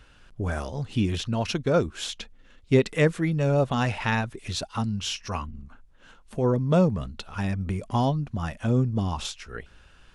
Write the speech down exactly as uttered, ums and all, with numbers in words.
Well, he is not a ghost, yet every nerve I have is unstrung. For a moment I am beyond my own mastery.